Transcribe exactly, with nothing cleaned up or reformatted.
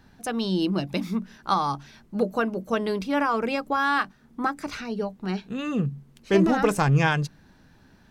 จะมีเหมือนเป็นเอ่อบุคคลบุคคลนึงที่เราเรียกว่ามัคคทายกไหมอืมเป็นผู้ประสานงาน